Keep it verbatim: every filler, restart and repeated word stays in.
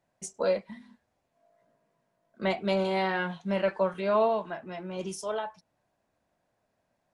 Después me, me, me recorrió, me, me erizó la piel.